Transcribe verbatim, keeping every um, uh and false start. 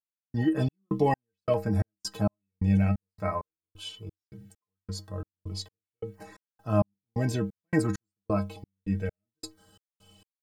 You, and you were born yourself in Harris County in the Annapolis Valley, which is part of Nova Scotia. Um, Windsor Plains, which was a black community there.